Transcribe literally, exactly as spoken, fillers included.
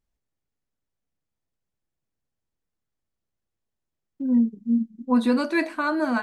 嗯嗯，我觉得对他们来